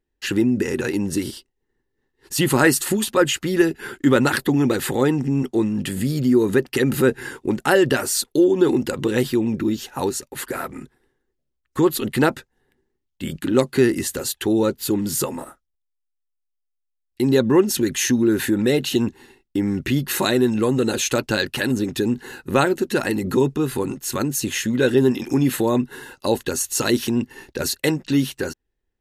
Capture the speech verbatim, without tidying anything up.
Schwimmbäder in sich. Sie verheißt Fußballspiele, Übernachtungen bei Freunden und Videowettkämpfe und all das ohne Unterbrechung durch Hausaufgaben. Kurz und knapp, die Glocke ist das Tor zum Sommer. In der Brunswick-Schule für Mädchen im piekfeinen Londoner Stadtteil Kensington wartete eine Gruppe von zwanzig Schülerinnen in Uniform auf das Zeichen, dass endlich das